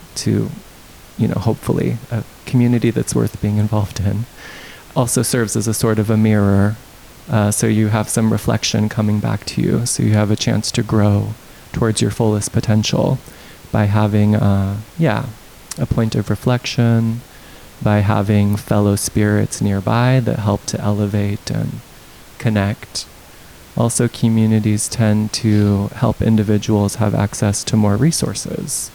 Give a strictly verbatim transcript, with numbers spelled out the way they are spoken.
to, you know, hopefully a community that's worth being involved in. Also serves as a sort of a mirror. Uh, so you have some reflection coming back to you. So you have a chance to grow towards your fullest potential by having, uh, yeah, a point of reflection, by having fellow spirits nearby that help to elevate and connect. Also, communities tend to help individuals have access to more resources.